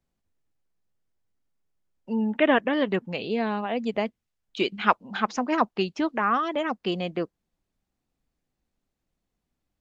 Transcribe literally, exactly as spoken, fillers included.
Ừ, cái đợt đó là được nghỉ, ờ, gọi là gì ta, chuyện học học xong cái học kỳ trước đó đến học kỳ này được.